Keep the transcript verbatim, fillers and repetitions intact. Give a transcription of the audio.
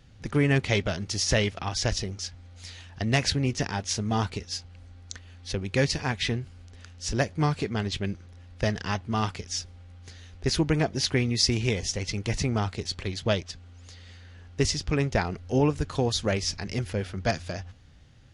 the green OK button to save our settings. And next we need to add some markets. So we go to Action, select Market Management, then Add Markets. This will bring up the screen you see here stating Getting Markets, please wait. This is pulling down all of the course, race and info from Betfair